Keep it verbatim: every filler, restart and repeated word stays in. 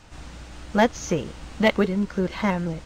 Let's see, that would include Hamlet,